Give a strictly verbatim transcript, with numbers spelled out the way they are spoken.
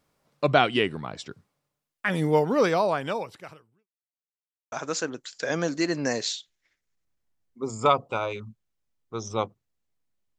about Jägermeister. I mean, well, really, all I know is got to. الأحداث اللي بتتعمل دي للناس. بالظبط، أيوه بالظبط.